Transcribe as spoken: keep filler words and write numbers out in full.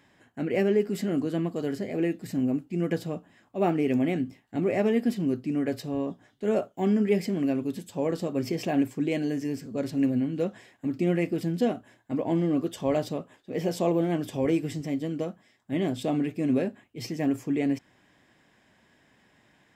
हाम्रो एभालुएट क्वेसनहरुको जम्मा कतिवटा छ एभालुएट क्वेसनको तीनवटा छ अब हामीले हेर्यौं भने हाम्रो एभालुएट क्वेसनको तीनवटा छ तर अननोन रिएक्सन भनेको हाम्रो छ वटा छ भनेपछि यसलाई हामीले फुल्ली एनालाइसिस गर्न सक्ने भन्नु नि त हाम्रो तीनवटा इक्वेसन छ हाम्रो अननोनहरुको छ वटा छ सो यसलाई सल्भ गर्न हाम्रो छ वटा इक्वेसन चाहिन्छ नि त हैन सो हाम्रो के हुने भयो यसले चाहिँ हामीले फुल्ली एनालाइसिस